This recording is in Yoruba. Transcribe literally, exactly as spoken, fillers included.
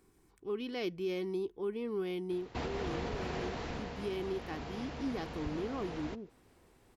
orílẹ̀-èdè ẹni, orírun ẹni, ohun ìní ẹni, ibi ẹni tàbí ìyàtọ̀ mìíràn yòówù